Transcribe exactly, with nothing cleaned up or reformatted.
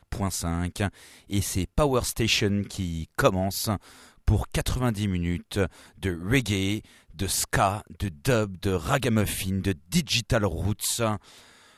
point cinq et c'est Power Station qui commence pour quatre-vingt-dix minutes de reggae, de ska, de dub, de ragamuffin, de digital roots.